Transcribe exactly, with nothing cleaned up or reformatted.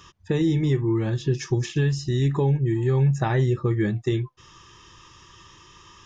非裔秘鲁人是厨师、洗衣工、女佣、杂役和园丁。